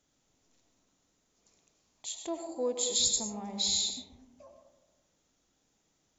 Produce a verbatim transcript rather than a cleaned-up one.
что хочешь сама ищи